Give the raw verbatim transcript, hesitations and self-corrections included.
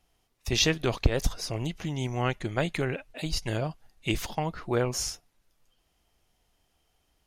Ces chefs d'orchestre sont ni plus ni moins que Michael Eisner et Frank Wells.